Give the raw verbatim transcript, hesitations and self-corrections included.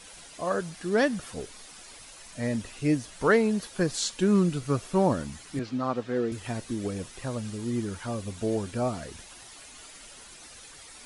are dreadful, and his brains festooned the thorn is not a very happy way of telling the reader how the boar died.